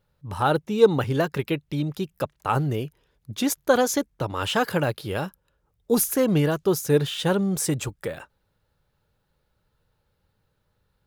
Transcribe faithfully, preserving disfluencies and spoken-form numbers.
भारतीय महिला cricket team की कप्तान ने जिस तरह से तमाशा खड़ा किया, उससे मेरा तो सिर शर्म से झुक गया।